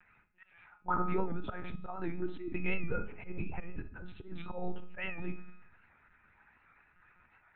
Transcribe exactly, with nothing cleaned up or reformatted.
One of the organizations on the receiving end of heavy-handed, says old family